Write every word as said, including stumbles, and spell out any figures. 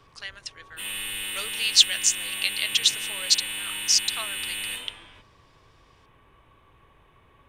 Klamath River. Road leaves Rets Lake and enters the forest and mountains tolerably good.